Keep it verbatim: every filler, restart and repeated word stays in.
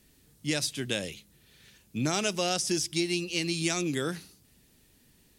yesterday. None of us is getting any younger.